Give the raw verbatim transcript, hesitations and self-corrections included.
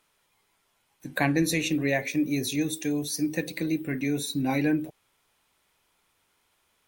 The condensation reaction is used to synthetically produce nylon polyester.